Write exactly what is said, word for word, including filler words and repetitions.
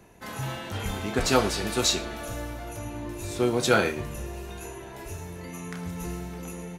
你甲赵木生做成，所以我才会。